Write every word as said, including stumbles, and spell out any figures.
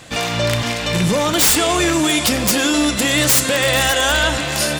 We wanna show you we can do this better.